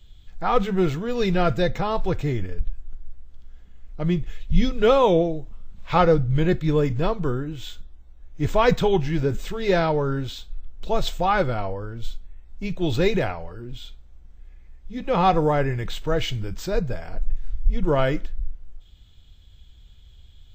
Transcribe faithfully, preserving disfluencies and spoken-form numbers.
Algebra is really not that complicated. I mean, you know how to manipulate numbers. If I told you that three hours plus five hours equals eight hours, you'd know how to write an expression that said that. You'd write